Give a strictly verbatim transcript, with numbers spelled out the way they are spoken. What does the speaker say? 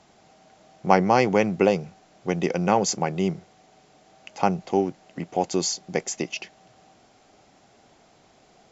My mind went blank when they announced my name, Tan told reporters backstage